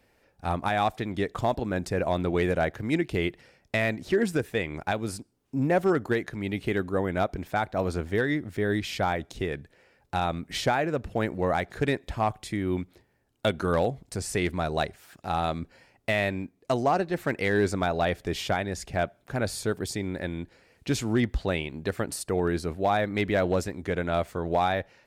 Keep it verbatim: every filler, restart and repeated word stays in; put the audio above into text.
Um, I often get complimented on the way that I communicate. And here's the thing. I was never a great communicator growing up. In fact, I was a very, very shy kid. Um, shy to the point where I couldn't talk to a girl to save my life. Um, and a lot of different areas in my life, this shyness kept kind of surfacing and just replaying different stories of why maybe I wasn't good enough or why